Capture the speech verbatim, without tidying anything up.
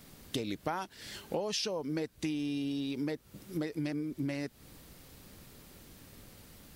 κλπ. Όσο με, τη, με, με, με, με